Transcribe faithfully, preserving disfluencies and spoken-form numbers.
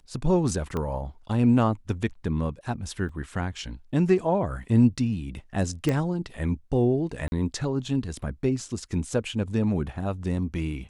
Suppose, after all, I am not the victim of atmospheric refraction, and they are, indeed, as gallant and bold and intelligent as my baseless conception of them would have them be.